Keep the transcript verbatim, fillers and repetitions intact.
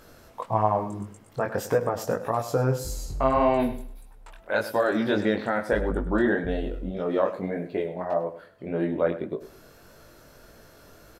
Um, like a step-by-step process? Um, as far as you just get in contact with the breeder and then, you know, y'all communicating on how, you know, you like to go.